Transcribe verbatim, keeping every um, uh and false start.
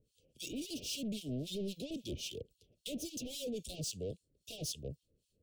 But even she believes in the good shit. It's entirely possible, possible,